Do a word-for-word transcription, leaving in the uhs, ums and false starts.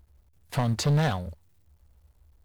Fontanelle.